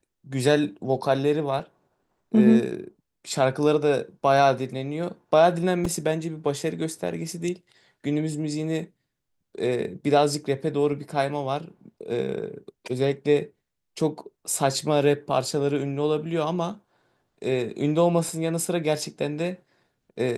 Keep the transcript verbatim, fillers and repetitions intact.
Güzel vokalleri var. Hı hı. Ee, Şarkıları da bayağı dinleniyor. Bayağı dinlenmesi bence bir başarı göstergesi değil. Günümüz müziğini e, birazcık rap'e doğru bir kayma var. Ee, Özellikle çok saçma rap parçaları ünlü olabiliyor ama e, ünlü olmasının yanı sıra gerçekten de e,